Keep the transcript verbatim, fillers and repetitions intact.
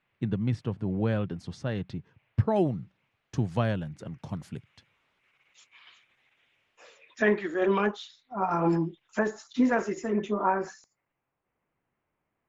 in the midst of the world and society prone to violence and conflict? Thank you very much. Um, first, Jesus is saying to us,